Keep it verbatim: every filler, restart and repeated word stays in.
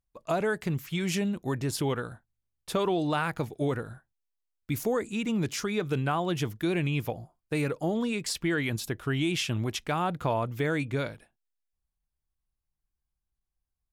utter confusion or disorder, total lack of order. Before eating the tree of the knowledge of good and evil, they had only experienced a creation which God called very good.